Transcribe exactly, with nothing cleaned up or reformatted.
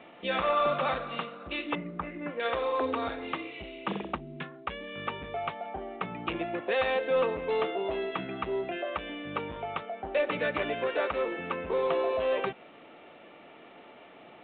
Your body, give me, give me your body. Give me potato, oh, oh, oh. Baby girl, give me potato, oh.